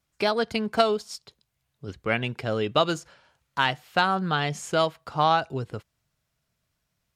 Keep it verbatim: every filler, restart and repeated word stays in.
Skeleton Coast with Brendan Kelly. Bubbas, I found myself caught with a